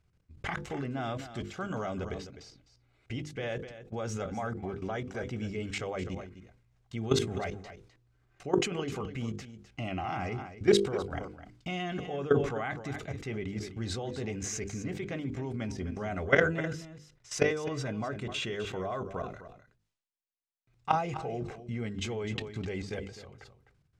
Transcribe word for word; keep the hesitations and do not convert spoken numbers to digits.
impactful enough to turn around the business. Pete's bet was that Mark would like the T V game show idea. He was right. Fortunately for Pete and I, this program and other proactive activities resulted in significant improvements in brand awareness, sales, and market share for our product. I hope you enjoyed today's episode.